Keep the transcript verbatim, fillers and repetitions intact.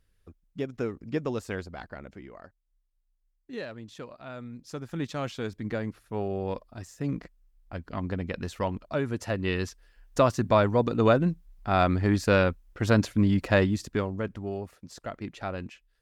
Give the give the listeners a background of who you are. Yeah, I mean, sure. Um, so the Fully Charged show has been going for, I think, I, I'm going to get this wrong, over ten years. Started by Robert Llewellyn, um, who's a presenter from the U K, used to be on Red Dwarf and Scrap Heap Challenge.